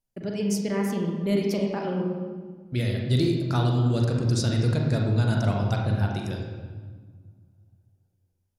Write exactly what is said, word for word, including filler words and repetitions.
dapat inspirasi nih dari cerita lu. Iya ya. Jadi kalau membuat keputusan itu kan gabungan antara otak dan hati kan.